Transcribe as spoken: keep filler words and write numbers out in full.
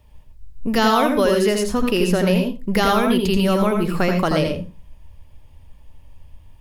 গাঁৱৰ বয়োজ্যেষ্ঠ কেইজনে গাঁৱৰ নীতি নিয়মৰ বিষয়ে কলে